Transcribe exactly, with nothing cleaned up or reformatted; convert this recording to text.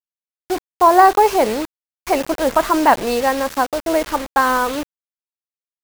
ตอนแรกก็เห็นเห็นคนอื่นเขาทำแบบนี้กันนะคะก็เลยทำตาม